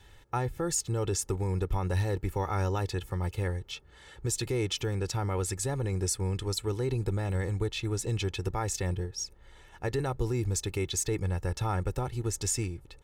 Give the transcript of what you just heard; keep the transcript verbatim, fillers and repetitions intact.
I first noticed the wound upon the head before I alighted from my carriage. Mister Gage, during the time I was examining this wound, was relating the manner in which he was injured to the bystanders. I did not believe Mister Gage's statement at that time, but thought he was deceived.